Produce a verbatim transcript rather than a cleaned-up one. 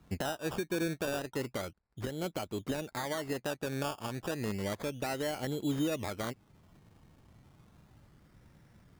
ता अशें तरेन तयार करतात जेन्ना तातूंतल्यान आवाज येता तेन्ना आमच्या मेंदवाच्या दाव्या आनी उजव्या भागांत